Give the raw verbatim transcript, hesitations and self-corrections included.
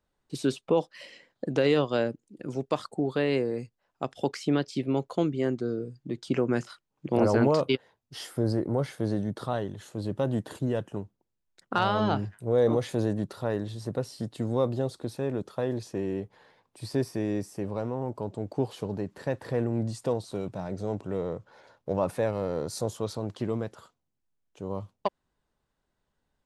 de ce sport. D'ailleurs, euh, vous parcourez euh, approximativement combien de, de kilomètres dans Alors un moi, tri? je faisais, moi, je faisais du trail, je faisais pas du triathlon. Euh, Ah, ouais, moi, je faisais du trail. Je sais pas si tu vois bien ce que c'est. Le trail, c'est, tu sais, c'est, c'est vraiment quand on court sur des très très longues distances. Euh, par exemple, euh, on va faire euh, cent soixante kilomètres, tu vois.